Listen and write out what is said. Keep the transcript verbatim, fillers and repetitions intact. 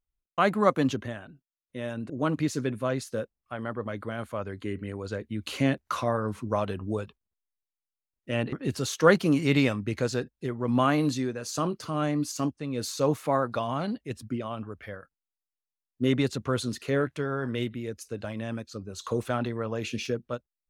I grew up in Japan, and one piece of advice that I remember my grandfather gave me was that you can't carve rotted wood. And it's a striking idiom because it, it reminds you that sometimes something is so far gone, it's beyond repair. Maybe it's a person's character, maybe it's the dynamics of this co-founding relationship, but